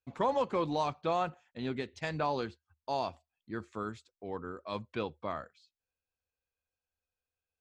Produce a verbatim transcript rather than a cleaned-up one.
promo code Locked On, and you'll get ten dollars off your first order of Built Bars.